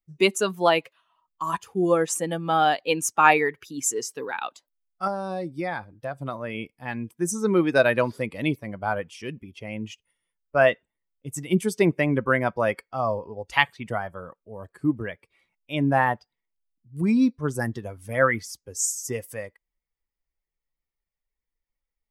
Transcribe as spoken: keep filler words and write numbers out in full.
bits of like auteur cinema inspired pieces throughout. Uh, yeah, definitely. And this is a movie that I don't think anything about it should be changed, but it's an interesting thing to bring up, like, oh, well, Taxi Driver or Kubrick, in that we presented a very specific